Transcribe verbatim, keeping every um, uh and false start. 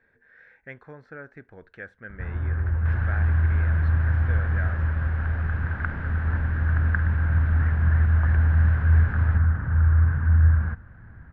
En konservativ podcast med mig, Ronny Berggren, som kan stödjas.